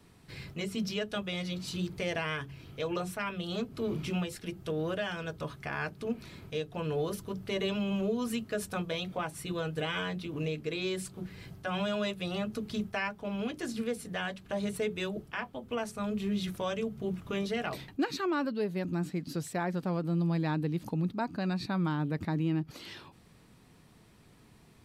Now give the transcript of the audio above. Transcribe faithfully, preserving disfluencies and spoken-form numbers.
Nesse dia também a gente terá é, o lançamento de uma escritora, Ana Torcato, é, conosco. Teremos músicas também com a Sil Andrade, o Negresco. Então é um evento que está com muitas diversidades para receber a população de Juiz de Fora e o público em geral. Na chamada do evento nas redes sociais, eu estava dando uma olhada ali, ficou muito bacana a chamada, Karina.